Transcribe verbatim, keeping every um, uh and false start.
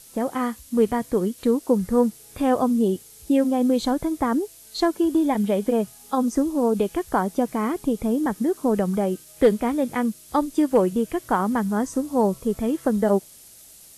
cháu A, mười ba tuổi, trú cùng thôn. Theo ông Nhị, chiều ngày mười sáu tháng tám, sau khi đi làm rẫy về, ông xuống hồ để cắt cỏ cho cá thì thấy mặt nước hồ động đậy, tưởng cá lên ăn. Ông chưa vội đi cắt cỏ mà ngó xuống hồ thì thấy phần đầu